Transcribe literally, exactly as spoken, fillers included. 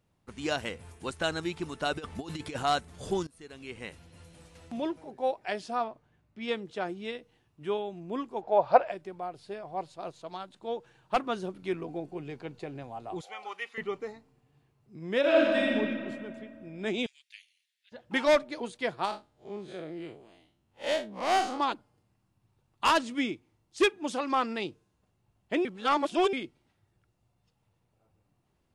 दिया है। वस्तानवी के मुताबिक मोदी के हाथ खून से रंगे हैं। मुल्क को ऐसा पीएम चाहिए जो मुल्क को हर एतबार से, हर समाज को, हर मजहब के लोगों को लेकर चलने वाला। उसमें मोदी फिट होते हैं? मेरे नजदीक मोदी उसमें फिट नहीं होते, बिकॉज के उसके हाथ समाज आज भी सिर्फ मुसलमान नहीं, हिंदू